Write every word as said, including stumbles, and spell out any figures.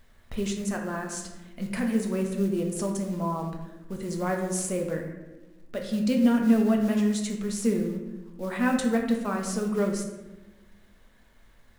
patience at last, and cut his way through the insulting mob with his rival's saber. But he did not know what measures to pursue, or how to rectify so gross